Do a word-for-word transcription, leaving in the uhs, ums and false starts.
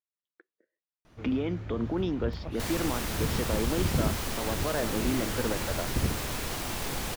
Klient on kuningas ja firmad, kes seda ei mõista, saavad varem või hiljem kõrvetada.